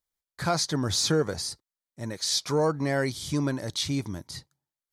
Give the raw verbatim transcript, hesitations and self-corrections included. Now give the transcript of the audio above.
customer service, and extraordinary human achievement.